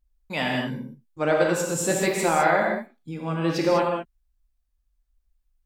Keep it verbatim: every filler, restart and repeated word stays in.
and whatever the specifics are, you wanted it to go on